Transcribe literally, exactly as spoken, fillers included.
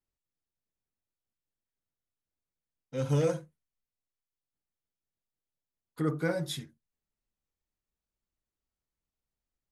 Aham. Crocante.